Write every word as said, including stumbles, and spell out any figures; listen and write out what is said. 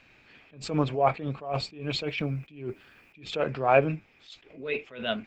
and someone's walking across the intersection, do you do you start driving? Wait for them.